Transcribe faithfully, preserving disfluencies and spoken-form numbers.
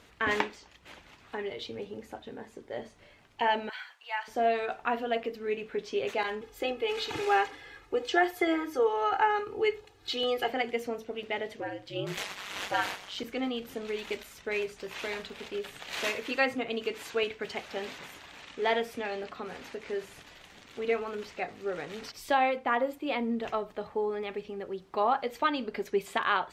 and I'm literally making such a mess of this. Um, yeah, so I feel like it's really pretty. Again, same thing, she can wear with dresses or um, with jeans. I feel like this one's probably better to wear with jeans, but she's going to need some really good sprays to spray on top of these. So if you guys know any good suede protectants, let us know in the comments, because we don't want them to get ruined. So that is the end of the haul and everything that we got. It's funny because we sat out